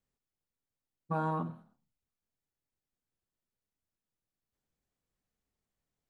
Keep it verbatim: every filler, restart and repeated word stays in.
Uau.